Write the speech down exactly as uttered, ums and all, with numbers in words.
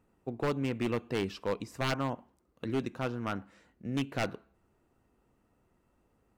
god mi je bilo teško i stvarno, ljudi, kažem vam, nikad